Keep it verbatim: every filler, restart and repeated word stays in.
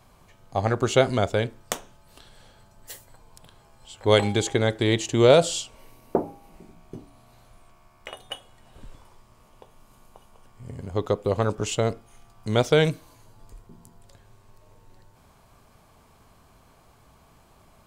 one hundred percent methane. So go ahead and disconnect the H two S. And hook up the one hundred percent methane.